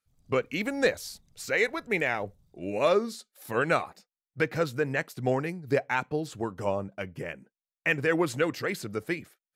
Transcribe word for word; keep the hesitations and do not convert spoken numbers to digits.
But even this, say it with me now, was for naught. Because the next morning, the apples were gone again. And there was no trace of the thief.